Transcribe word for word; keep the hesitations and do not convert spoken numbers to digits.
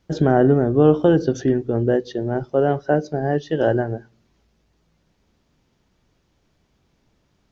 معلومه، برو خودتو فیلم کن بچه، من خودم ختم هرچی قلمه.